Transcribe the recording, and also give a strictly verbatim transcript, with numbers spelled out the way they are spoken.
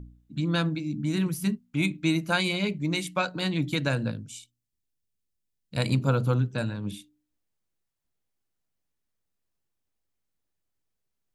Bilmem bi- bilir misin? Büyük Britanya'ya güneş batmayan ülke derlermiş. Yani imparatorluk derlermiş.